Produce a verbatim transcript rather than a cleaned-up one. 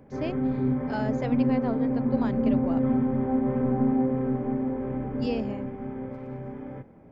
से seventy five thousand तक तो मान के रखो आप। ये है